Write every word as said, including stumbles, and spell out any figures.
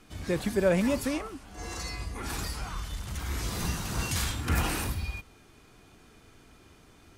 Der Typ wieder hingeht zu ihm.